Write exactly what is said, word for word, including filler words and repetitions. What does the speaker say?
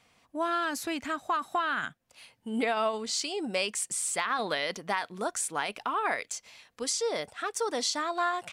哇，所以她画画。No, she makes salad that looks like art. 不是，她做的沙拉